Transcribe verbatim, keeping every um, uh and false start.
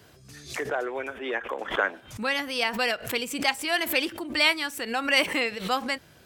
¿Qué tal? Buenos días, ¿cómo están? Buenos días. Bueno, felicitaciones, feliz cumpleaños en nombre de vos.